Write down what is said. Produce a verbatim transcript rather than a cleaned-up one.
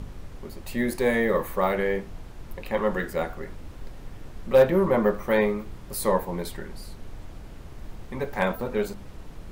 Was it Tuesday or Friday? I can't remember exactly. But I do remember praying the Sorrowful Mysteries. In the pamphlet there's a